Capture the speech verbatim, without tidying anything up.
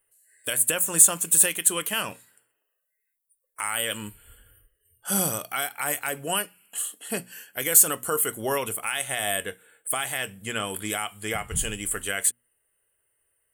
that's definitely something to take into account. I am, uh, I, I, I want, I guess in a perfect world, if I had, if I had, you know, the, op- the opportunity for Jackson